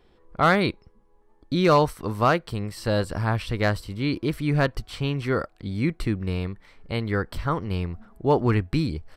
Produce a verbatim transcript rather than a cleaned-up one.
Alright, Eolf Viking says, hashtag Ask T G, if you had to change your YouTube name and your account name, what would it be?